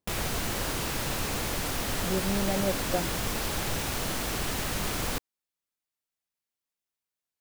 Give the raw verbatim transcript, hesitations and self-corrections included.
Верни на место.